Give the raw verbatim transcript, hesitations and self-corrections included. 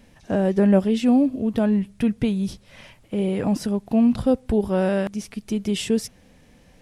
euh, dans leur région ou dans le, tout le pays. Et on se rencontre pour euh, discuter des choses